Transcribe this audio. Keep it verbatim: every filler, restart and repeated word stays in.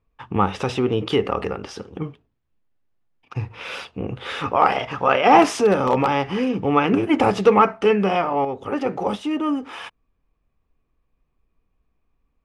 まあ、久しぶりに切れたわけなんですよね。うん、おい、おい、エース、お前、お前何立ち止まってんだよ。これじゃご周の